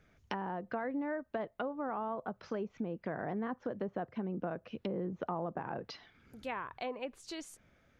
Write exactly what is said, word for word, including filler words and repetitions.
a gardener, but overall a placemaker. And that's what this upcoming book is all about. Yeah. And it's just,